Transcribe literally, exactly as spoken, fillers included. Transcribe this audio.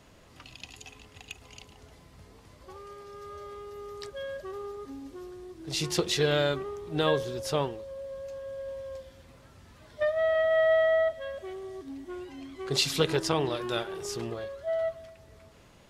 And she touched her nose with her tongue. Can she flick her tongue like that in some way?